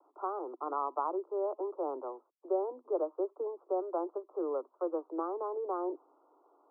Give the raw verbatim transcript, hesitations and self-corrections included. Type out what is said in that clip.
time on all body care and candles. Then get a fifteen stem bunch of tulips for just nine ninety-nine.